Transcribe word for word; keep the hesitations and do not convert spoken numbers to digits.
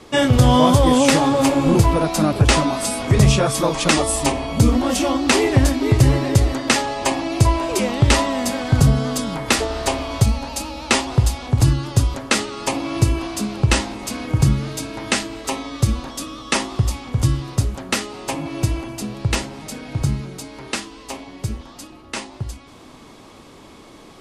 Vazgeç şu an, bulutlara kanat açamaz, güneş asla uçamazsın. Durma John, diren diren.